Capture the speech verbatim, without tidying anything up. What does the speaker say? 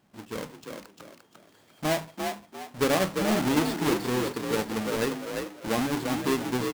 the job, the job, the job. Now, there are two ways to approach the problem, right? One is we take this